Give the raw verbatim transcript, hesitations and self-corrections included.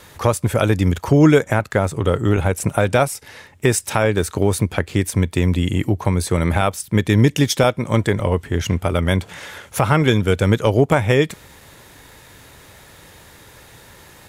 Kosten für alle, die mit Kohle, Erdgas oder Öl heizen. All das ist Teil des großen Pakets, mit dem die E U-Kommission im Herbst mit den Mitgliedstaaten und dem Europäischen Parlament verhandeln wird, damit Europa hält,